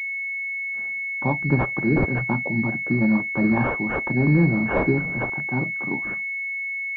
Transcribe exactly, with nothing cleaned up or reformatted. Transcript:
Poc després es va convertir en el pallasso estrella del circ estatal rus.